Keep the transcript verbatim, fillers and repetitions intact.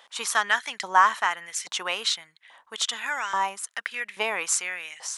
She saw nothing to laugh at in the situation, which to her eyes appeared very serious.